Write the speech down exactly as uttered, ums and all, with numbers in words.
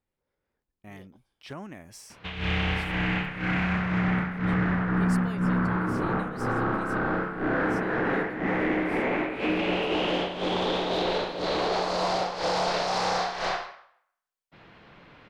And yeah. Jonas... He explains it to us. He notices a piece of